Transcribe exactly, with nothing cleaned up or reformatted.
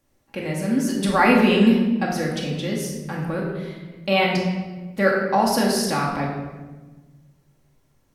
mechanisms driving observed changes, unquote, and they're also stopped by